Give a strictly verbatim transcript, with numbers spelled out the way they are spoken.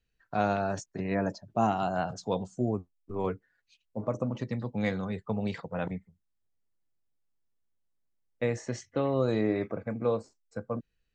a, este, a las chapadas, jugamos fútbol. Comparto mucho tiempo con él, ¿no? Y es como un hijo para mí. Es esto de, por ejemplo, se forma